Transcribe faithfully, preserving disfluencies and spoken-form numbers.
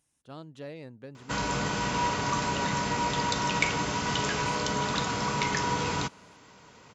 John Jay and Benjamin.